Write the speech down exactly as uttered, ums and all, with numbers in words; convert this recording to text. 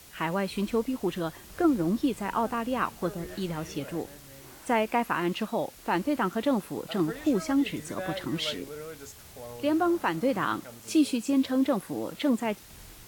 海外寻求庇护者更容易在澳大利亚获得医疗协助。在该法案之后，反对党和政府正互相指责不诚实。联邦反对党继续坚称政府正在